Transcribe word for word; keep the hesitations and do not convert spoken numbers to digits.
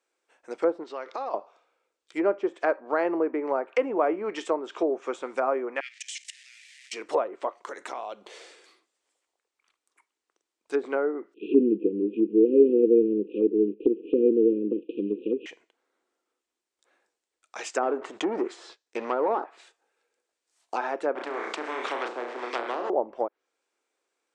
And the person's like, oh, you're not just at randomly being like, anyway, you were just on this call for some value and now you just you to play your fucking credit card. There's no hidden agendas. You've laid everything on the table and put a frame around that conversation. I started to do this in my life. I had to have a different conversation with my mother at one point.